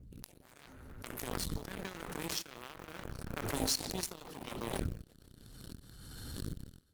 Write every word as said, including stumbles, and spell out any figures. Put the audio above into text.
perquè l'escoltem veure créixer l'arbre a principis de la primavera.